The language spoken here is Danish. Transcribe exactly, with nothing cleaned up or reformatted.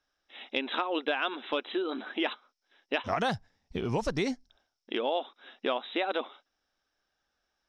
En travl dame for tiden, ja. ja. Nå da, hvorfor det? Jo, jo, ser du.